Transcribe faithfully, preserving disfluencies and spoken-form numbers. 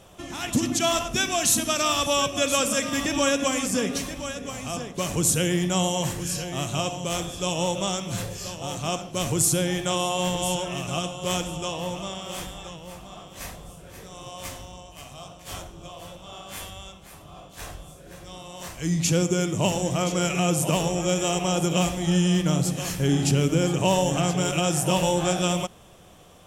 تو جاده باشه برای ابا عبدالله ذکر بگه باید با این ذکر احب حسینا احب الله من احب حسینا احب الله من ای که دلها همه از داغ غمت غمگین است ای که دلها همه از داغ غمت